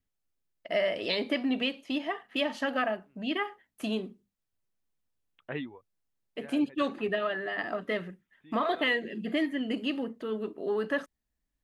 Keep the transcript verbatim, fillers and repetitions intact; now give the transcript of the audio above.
آه يعني تبني بيت فيها فيها شجرة كبيرة، تين. ايوه، التين فيها شوكي تين. ده ولا whatever. تين ماما اه كانت تين. بتنزل تجيب وت- وتغسل